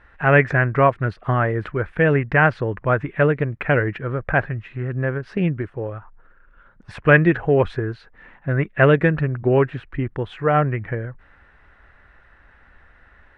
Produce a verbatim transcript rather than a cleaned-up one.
Alexandrovna's eyes were fairly dazzled by the elegant carriage of a pattern she had never seen before. The splendid horses and the elegant and gorgeous people surrounding her